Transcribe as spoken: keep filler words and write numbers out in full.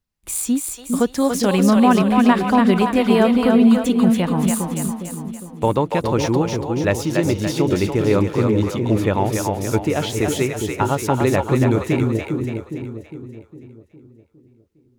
six. Retour sur les moments les plus marquants de l'Ethereum Community Conference. Pendant quatre jours, la sixième édition de l'Ethereum Community Conference, E T H C C, a rassemblé la communauté.